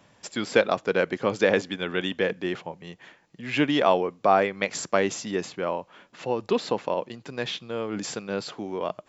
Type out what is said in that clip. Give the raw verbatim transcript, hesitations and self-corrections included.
still sad after that because that has been a really bad day for me. Usually I would buy McSpicy as well. For those of our international listeners who are